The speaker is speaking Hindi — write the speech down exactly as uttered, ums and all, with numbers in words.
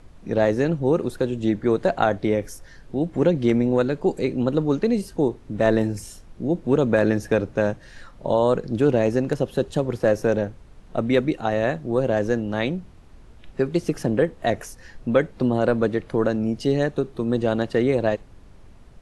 राइजन फोर उसका जो जीपीयू होता है आरटीएक्स, वो पूरा गेमिंग वाला को एक मतलब बोलते हैं ना जिसको बैलेंस, वो पूरा बैलेंस करता है। और जो राइजन का सबसे अच्छा प्रोसेसर है अभी अभी आया है वो है Ryzen nine fifty six hundred x. But तुम्हारा बजट थोड़ा नीचे है तो तुम्हें जाना चाहिए